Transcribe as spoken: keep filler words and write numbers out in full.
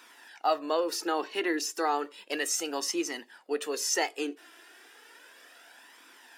of most no-hitters thrown in a single season, which was set in